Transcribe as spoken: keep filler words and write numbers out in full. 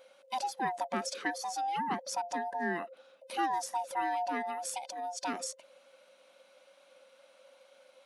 It is one of the best houses in Europe, said Danglars, carelessly throwing down the receipt on his desk.